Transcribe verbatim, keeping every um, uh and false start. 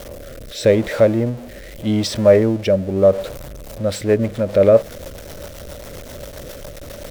Саид Халим и Исмаил Джамбулат, наследник на Талат,